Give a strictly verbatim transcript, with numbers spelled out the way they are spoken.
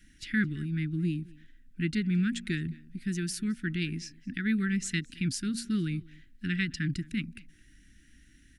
Terrible, you may believe, but it did me much good, because I was sore for days, and every word I said came so slowly that I had time to think.